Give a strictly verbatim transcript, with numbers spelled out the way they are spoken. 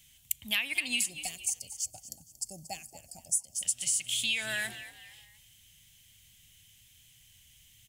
Now you're going to use the back stitch button. Let's go backward a couple stitches to secure